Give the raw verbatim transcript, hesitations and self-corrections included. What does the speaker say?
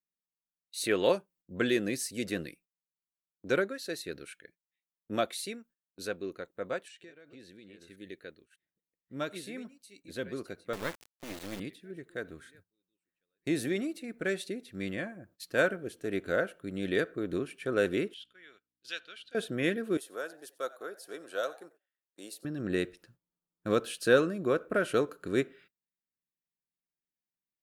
Село, блины съедены. Дорогой соседушка, Максим забыл, как по батюшке, извините великодушно. Максим забыл, как по батюшке, извините великодушно. Извините и простите меня, старого старикашку и нелепую душу человеческую, за то, что осмеливаюсь вас беспокоить своим жалким письменным лепетом. Вот уж целый год прошел, как вы